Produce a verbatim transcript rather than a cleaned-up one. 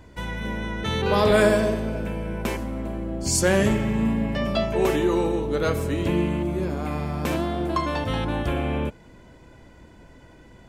balé sem coreografia.